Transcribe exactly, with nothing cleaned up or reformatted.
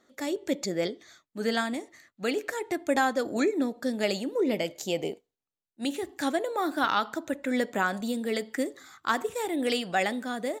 கைப்பற்றுதல் முதலான வெளிக்காட்டப்படாத உள்நோக்கங்களையும் உள்ளடக்கியது. மிக கவனமாக ஆக்கப்பட்டுள்ள பிராந்தியங்களுக்கு அதிகாரங்களை வழங்காத